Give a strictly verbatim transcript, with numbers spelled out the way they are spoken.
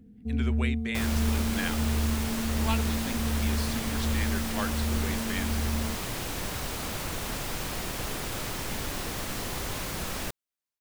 into the way bands live now. A lot of those things would be a super standard parts of the way bands live.